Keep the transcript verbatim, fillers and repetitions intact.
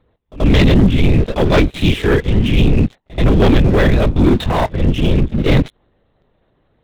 a man in jeans, a white t-shirt and jeans, and a woman wearing a blue top and jeans and dancing.